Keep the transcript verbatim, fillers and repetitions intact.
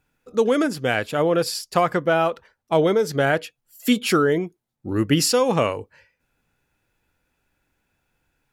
The women's match. I want to talk about a women's match featuring Ruby Soho.